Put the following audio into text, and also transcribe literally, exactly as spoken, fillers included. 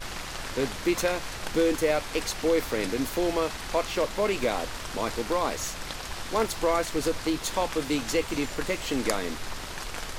Her bitter, burnt-out ex-boyfriend and former hotshot bodyguard, Michael Bryce. Once Bryce was at the top of the executive protection game.